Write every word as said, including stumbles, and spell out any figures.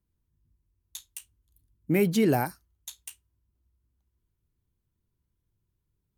Medyo